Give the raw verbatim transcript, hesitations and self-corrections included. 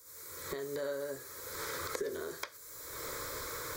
And uh, then uh,